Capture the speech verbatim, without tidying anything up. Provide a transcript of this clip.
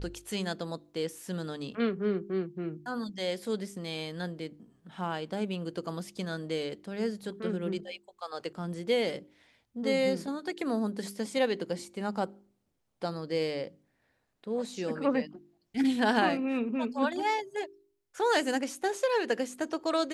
ときついなと思って進むのに。うんうんうんうん。なので、そうですね。なんで、はい、ダイビングとかも好きなんで、とりあえずちょっとフロリダうんうん。行こうかなって感じで、で、うんうん。その時も本当下調べとかしてなかったので、どうしよすごい。うみたいな。はい。うんうんうもうとりんうん。あえず、そうなんですよ。なんか下調べとかしたところ